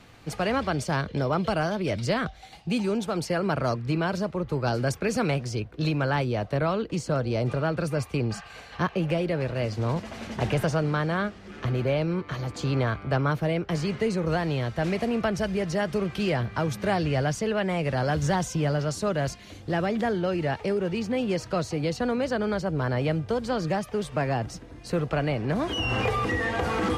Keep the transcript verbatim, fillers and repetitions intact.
Ens parem a pensar, no vam parar de viatjar. Dilluns vam ser al Marroc, dimarts a Portugal, després a Mèxic, l'Himàlaia, Terol i Sòria, entre d'altres destins. Ah, i gairebé res, no? Aquesta setmana anirem a la Xina. Demà farem Egipte i Jordània. També tenim pensat viatjar a Turquia, Austràlia, la Selva Negra, l'Alsàcia, les Açores, la Vall del Loira, Euro Disney i Escòcia. I això només en una setmana, i amb tots els gastos pagats. Sorprenent, no?